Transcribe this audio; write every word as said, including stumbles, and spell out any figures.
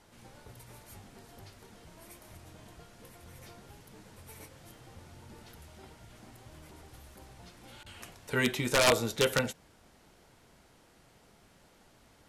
thirty-two thousand is different.